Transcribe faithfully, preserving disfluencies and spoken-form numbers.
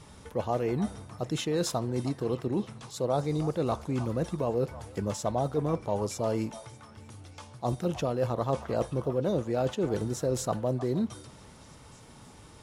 ප්‍රහාරයෙන් අතිශය සංවේදී තොරතුරු සොරා ගැනීමට ලක්වී නොමැති බව එම සමාගම පවසයි. අන්තර්ජාලය හරහා ක්‍රියාත්මක වන ව්‍යාජ වෙළඳසැල් සම්බන්ධයෙන්